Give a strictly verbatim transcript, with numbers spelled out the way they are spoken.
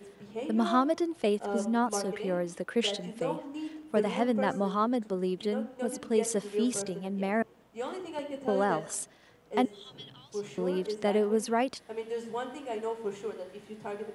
The Mohammedan faith was not so pure as the Christian faith, for the heaven that Muhammad believed in was a place of feasting and marriage and else. And Muhammad also believed that it was right. I mean, there's one thing I know for sure, that if you target